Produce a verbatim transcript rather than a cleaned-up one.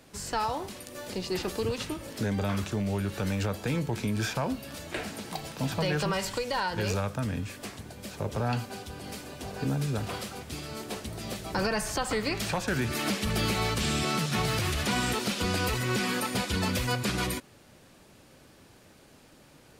Sal, que a gente deixou por último. Lembrando que o molho também já tem um pouquinho de sal. Então só tem que tomar esse cuidado, hein? Exatamente. Só pra finalizar. Agora é só servir? Só servir.